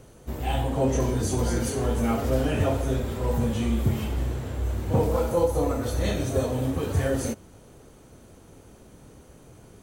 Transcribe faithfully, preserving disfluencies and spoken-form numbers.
Agricultural resources towards an output, and it helps the growth in G D P. But what folks don't understand is that when you put tariffs in